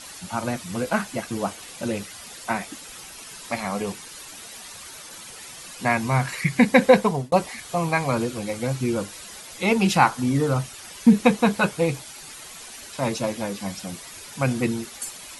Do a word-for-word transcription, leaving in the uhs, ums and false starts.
ภาคแรกผมก็เลยอ่ะอยากดูอ่ะก็เลยอ่ะไปหามาดูนานมาก ผมก็ต้องนั่งระลึกเหมือนกันก็คือแบบเอ๊ะมีฉากนี้ด้วยเหรอ ใช่ใช่ใช่ใช่ใช่มันเป็น